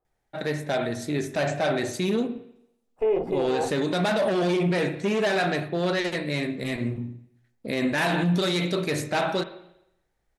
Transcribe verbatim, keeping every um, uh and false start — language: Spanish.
Preestablecido, está establecido Sí, sí, o de segunda mano o invertir a lo mejor en, en, en, en algún proyecto que está por